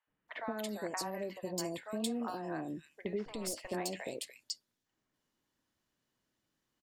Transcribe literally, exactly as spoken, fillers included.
Electrons are added to the nitronium ion, reducing its nitrate rate.